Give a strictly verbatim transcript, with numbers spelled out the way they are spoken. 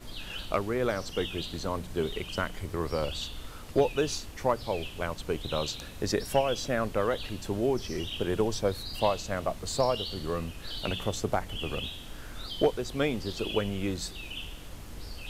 A rear loudspeaker is designed to do exactly the reverse. What this tripole loudspeaker does is it fires sound directly towards you, but it also fires sound up the side of the room and across the back of the room. What this means is that when you use